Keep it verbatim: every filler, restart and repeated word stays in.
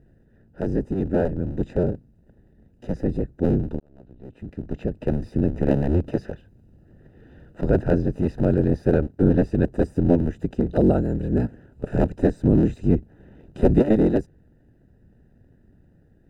Hazreti İbrahim'in bıçağı kesecek boyun bulunabiliyor. Çünkü bıçak kendisine direneni keser. Fakat Hazreti İsmail Aleyhisselam öylesine teslim olmuştu ki Allah'ın emrine, öyle bir teslim olmuştu ki kendi eliyle